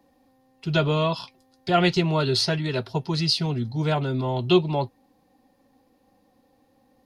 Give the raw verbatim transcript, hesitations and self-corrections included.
Tout d'abord, permettez-moi de saluer la proposition du Gouvernement d'augmenter